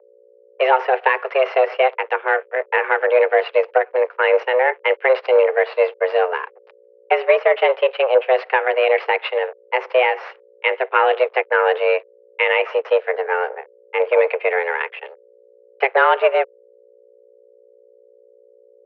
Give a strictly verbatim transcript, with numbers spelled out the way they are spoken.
He's also a faculty associate at the Harvard, at Harvard University's Berkman Klein Center and Princeton University's Brazil Lab. His research and teaching interests cover the intersection of S T S, anthropology of technology, and I C T for development, and human-computer interaction. Technology